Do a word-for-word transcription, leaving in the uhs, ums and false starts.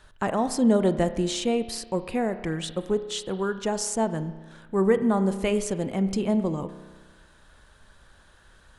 I also noted that these shapes or characters, of which there were just seven, were written on the face of an empty envelope.